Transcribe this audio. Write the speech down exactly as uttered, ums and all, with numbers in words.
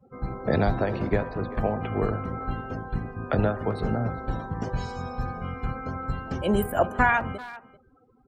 And I think he got to the point where enough was enough. And it's a problem.